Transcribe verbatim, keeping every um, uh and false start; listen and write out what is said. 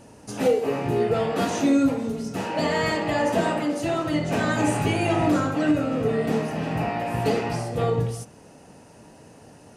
Here on my shoes, bad guys talking to me, trying to steal my blues. Thick smokes.